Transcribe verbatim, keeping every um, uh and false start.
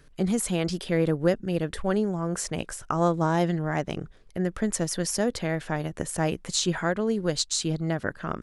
In his hand he carried a whip made of twenty long snakes, all alive and writhing, and the princess was so terrified at the sight that she heartily wished she had never come.